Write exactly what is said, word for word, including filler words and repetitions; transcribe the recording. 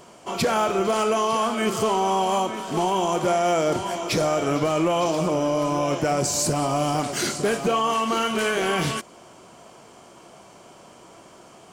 کربلا میخوام مادر، کربلا دستم به دامنه